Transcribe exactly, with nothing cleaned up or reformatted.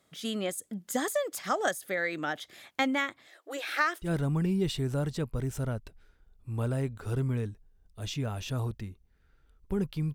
genius doesn't tell us very much and that we have त्या रमणीय शेजारच्या परिसरात मला एक घर मिळेल अशी आशा होती, पण किंमत